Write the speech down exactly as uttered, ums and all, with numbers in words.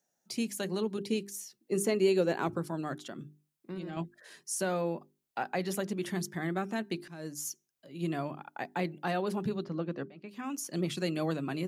boutiques, like little boutiques in San Diego that outperform Nordstrom, mm-hmm. you know? So I just like to be transparent about that because, you know, I, I, I always want people to look at their bank accounts and make sure they know where the money